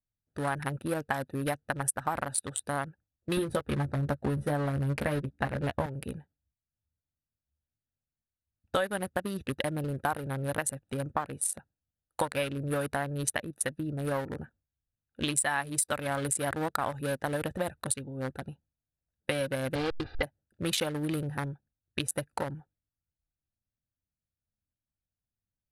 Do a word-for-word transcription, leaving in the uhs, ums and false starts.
Tuon hän kieltäytyi jättämästä harrastustaan, niin sopimatonta kuin sellainen kreivittarelle onkin. Toivon, että viihdyt Emelin tarinan ja reseptien parissa. Kokeilin joitain niistä itse viime jouluna. Lisää historiallisia ruokaohjeita löydät verkkosivuiltani double-u double-u double-u piste michelle willingham piste com.